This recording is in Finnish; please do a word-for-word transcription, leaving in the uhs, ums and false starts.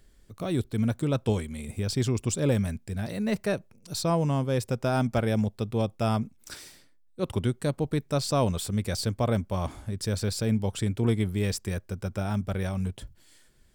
Kaiuttimena kyllä toimii ja sisustuselementtinä. En ehkä saunaan veisi tätä ämpäriä, mutta tuota, jotkut tykkää popittaa saunassa. Mikä sen parempaa? Itse asiassa inboxiin tulikin viesti, että tätä ämpäriä on nyt